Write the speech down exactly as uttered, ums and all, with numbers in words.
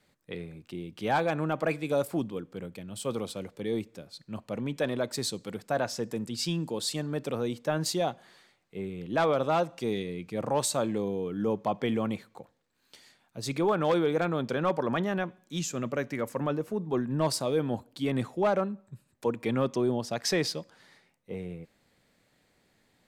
eh, que, que hagan una práctica de fútbol, pero que a nosotros, a los periodistas, nos permitan el acceso, pero estar a setenta y cinco o cien metros de distancia, eh, la verdad que, que roza lo, lo papelonesco. Así que bueno, hoy Belgrano entrenó por la mañana, hizo una práctica formal de fútbol, no sabemos quiénes jugaron, porque no tuvimos acceso. Eh,